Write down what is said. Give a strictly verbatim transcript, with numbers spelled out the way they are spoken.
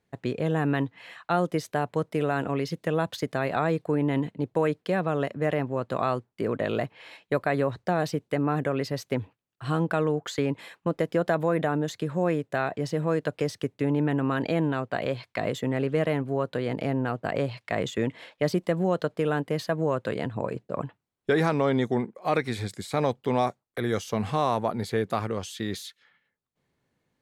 läpi elämän altistaa potilaan, oli sitten lapsi tai aikuinen, niin poikkeavalle verenvuotoalttiudelle, joka johtaa sitten mahdollisesti hankaluuksiin, mutta et jota voidaan myöskin hoitaa, ja se hoito keskittyy nimenomaan ennaltaehkäisyyn, eli verenvuotojen ennaltaehkäisyyn ja sitten vuototilanteessa vuotojen hoitoon. Ja ihan noin niin kuin arkisesti sanottuna, eli jos on haava, niin se ei tahdo siis